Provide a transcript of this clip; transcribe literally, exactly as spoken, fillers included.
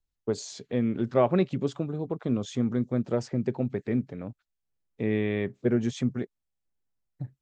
Pues en el trabajo en equipo es complejo porque no siempre encuentras gente competente, ¿no? Eh, pero yo siempre,